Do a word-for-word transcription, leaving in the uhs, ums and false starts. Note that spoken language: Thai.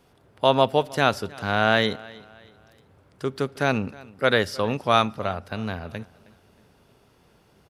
พอมาพบชาติสุดท้ายทุกๆ ท่านก็ได้สมความปรารถนาทั้ง